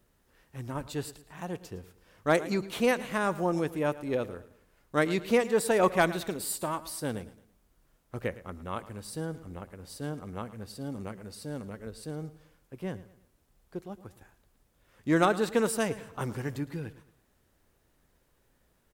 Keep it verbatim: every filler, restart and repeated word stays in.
and not just additive, right? You can't have one without the other, right? You can't just say, okay, I'm just going to stop sinning. Okay, I'm not going to sin, I'm not going to sin, I'm not going to sin, I'm not going to sin, I'm not going to sin. Again, good luck with that. You're not just going to say, I'm going to do good.